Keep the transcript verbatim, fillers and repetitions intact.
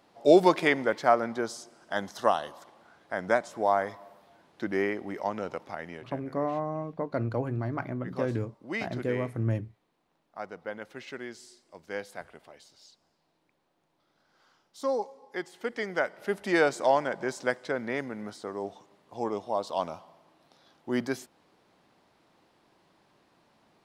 overcame the challenges and thrived. And that's why today we honor the pioneer generation. Không có có cần cấu hình máy mạnh em vẫn chơi được. Tại em chơi qua phần mềm. Are the beneficiaries of their sacrifices. So it's fitting that fifty years on at this lecture, named in Mister Ho Re Hua's honor, we dis